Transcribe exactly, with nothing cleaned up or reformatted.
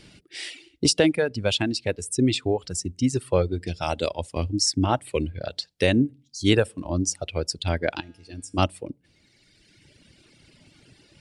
Ich denke, die Wahrscheinlichkeit ist ziemlich hoch, dass ihr diese Folge gerade auf eurem Smartphone hört. Denn jeder von uns hat heutzutage eigentlich ein Smartphone.